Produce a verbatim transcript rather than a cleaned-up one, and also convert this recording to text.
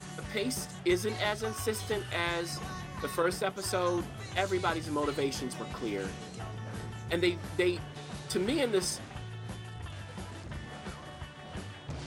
The pace isn't as insistent as the first episode. Everybody's motivations were clear. And they, they, to me in this,